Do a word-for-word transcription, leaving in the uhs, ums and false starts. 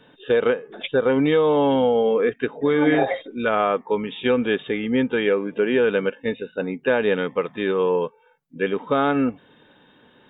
Se, re, se reunió este jueves la Comisión de Seguimiento y Auditoría de la Emergencia Sanitaria en el partido de Luján.